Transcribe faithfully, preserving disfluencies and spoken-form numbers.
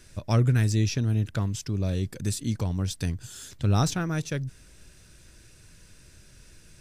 organization when it comes to like this e-commerce thing. So last time I checked,